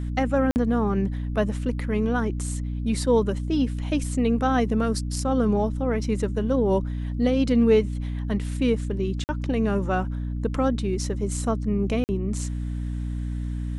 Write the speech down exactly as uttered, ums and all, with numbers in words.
Ever and anon, by the flickering lights, you saw the thief hastening by the most solemn authorities of the law, laden with, and fearfully chuckling over, the produce of his sudden gains.